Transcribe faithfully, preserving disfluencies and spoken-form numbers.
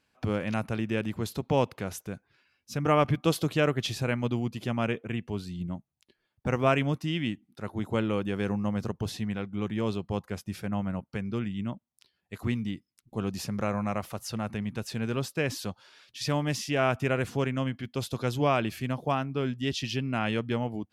è nata l'idea di questo podcast. Sembrava piuttosto chiaro che ci saremmo dovuti chiamare Riposino, per vari motivi, tra cui quello di avere un nome troppo simile al glorioso podcast di Fenomeno Pendolino, e quindi quello di sembrare una raffazzonata imitazione dello stesso. Ci siamo messi a tirare fuori nomi piuttosto casuali, fino a quando il dieci gennaio abbiamo avuto